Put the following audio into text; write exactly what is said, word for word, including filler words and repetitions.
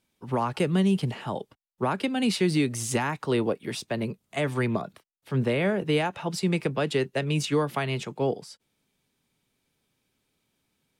Rocket Money can help. Rocket Money shows you exactly what you're spending every month. From there, the app helps you make a budget that meets your financial goals.